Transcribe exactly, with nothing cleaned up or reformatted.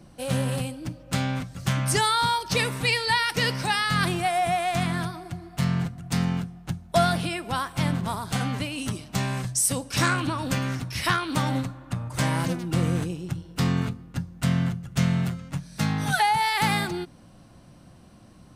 Don't you feel like a crying? Well, here I am, my honey. So come on, come on, cry to me.